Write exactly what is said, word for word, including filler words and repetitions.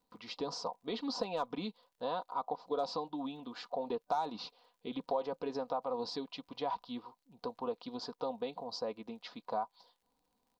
de extensão. Mesmo sem abrir, né, a configuração do Windows com detalhes, ele pode apresentar para você o tipo de arquivo. Então, por aqui você também consegue identificar